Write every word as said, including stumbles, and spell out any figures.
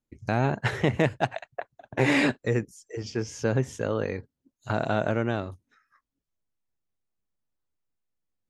That it's it's just so silly. I, I I don't know.